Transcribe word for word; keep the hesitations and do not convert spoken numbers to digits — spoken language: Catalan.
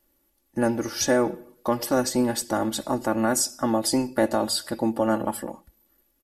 L'androceu consta de cinc estams alternats amb els cinc pètals que componen la flor.